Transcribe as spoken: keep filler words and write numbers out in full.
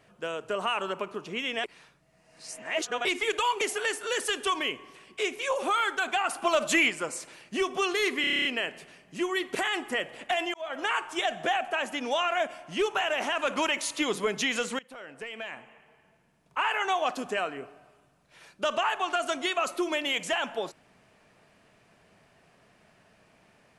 the Telharo, the pagkruce. Hindi na. If you don't listen, listen to me. If you heard the gospel of Jesus, you believe in it, you repented, and you are not yet baptized in water, you better have a good excuse when Jesus returns. Amen. I don't know what to tell you. The Bible doesn't give us too many examples.